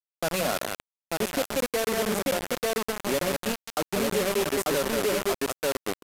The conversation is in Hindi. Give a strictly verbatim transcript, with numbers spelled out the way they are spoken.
नहीं आ रहा है। इसके फिर क्या रीजन, इसके फिर क्या रीजन, यानी कि अग्नि जो है वो डिस्टर्ब है,